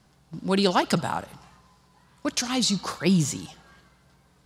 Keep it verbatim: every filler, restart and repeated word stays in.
What do you like about it? What drives you crazy?